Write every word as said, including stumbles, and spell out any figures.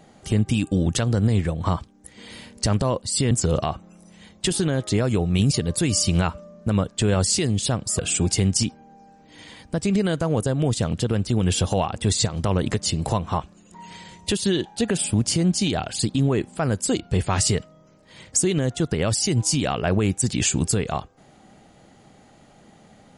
天第五章的内容哈，讲到宪责啊，就是呢，只要有明显的罪行啊，那么就要献上赎愆祭。那今天呢，当我在默想这段经文的时候啊，就想到了一个情况哈，就是这个赎愆祭啊，是因为犯了罪被发现，所以呢，就得要献祭啊，来为自己赎罪啊。